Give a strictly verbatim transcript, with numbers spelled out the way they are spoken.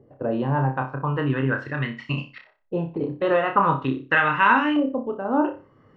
la traían a la casa con delivery, básicamente. Este, pero era como que trabajaba en el computador